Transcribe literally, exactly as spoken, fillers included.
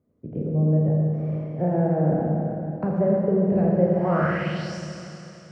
Știi cum vom vedea. Uh, avem într-adevăr